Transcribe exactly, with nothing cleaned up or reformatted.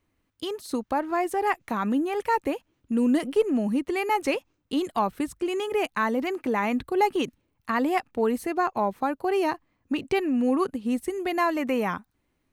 ᱤᱧ ᱥᱩᱯᱟᱨᱵᱷᱟᱭᱡᱟᱨᱟᱜ ᱠᱟᱹᱢᱤ ᱧᱮᱞ ᱠᱟᱛᱮ ᱱᱩᱱᱟᱹᱜ ᱜᱤᱧ ᱢᱩᱦᱤᱛ ᱞᱮᱱᱟ ᱡᱮ ᱤᱧ ᱚᱯᱷᱤᱥ ᱠᱞᱤᱱᱤᱝ ᱨᱮ ᱟᱞᱮᱨᱮᱱ ᱠᱞᱟᱭᱮᱱᱴ ᱠᱚ ᱞᱟᱹᱜᱤᱫ ᱟᱞᱮᱭᱟᱜ ᱯᱚᱨᱤᱥᱮᱵᱟ ᱚᱯᱷᱟᱨ ᱠᱚ ᱨᱮᱭᱟᱜ ᱢᱤᱫᱴᱟᱝ ᱢᱩᱲᱩᱫ ᱦᱤᱸᱥᱤᱧ ᱵᱮᱱᱟᱣ ᱞᱮᱫᱮᱭᱟ ᱾